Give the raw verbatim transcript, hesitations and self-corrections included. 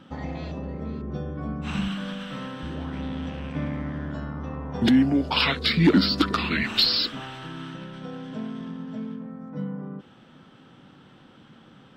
Demokratie ist Krebs.